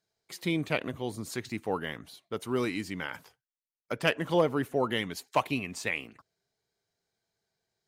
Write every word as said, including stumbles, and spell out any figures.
sixteen technicals in sixty-four games. That's really easy math. A technical every four game is fucking insane.